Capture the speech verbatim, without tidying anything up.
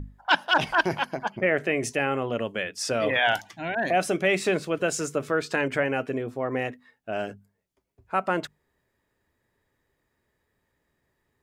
pare things down a little bit. So yeah, all right. Have some patience with us. This is the first time trying out the new format. Uh, hop on.